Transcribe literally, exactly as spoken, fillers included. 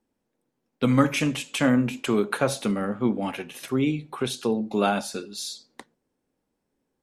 The merchant turned to a customer who wanted three crystal glasses.